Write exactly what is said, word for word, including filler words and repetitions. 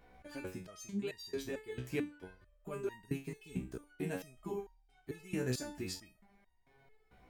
ejércitos ingleses de aquel tiempo, cuando Enrique quinto en Agincourt, el día de San Crispín.